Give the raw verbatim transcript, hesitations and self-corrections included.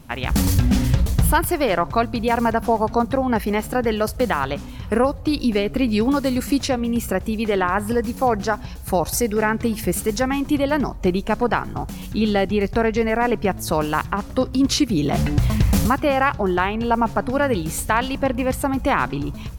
San Severo, colpi di arma da fuoco contro una finestra dell'ospedale, rotti i vetri di uno degli uffici amministrativi della A S L di Foggia, forse durante i festeggiamenti della notte di Capodanno. Il direttore generale Piazzolla, atto incivile. Matera, online la mappatura degli stalli per diversamente abili.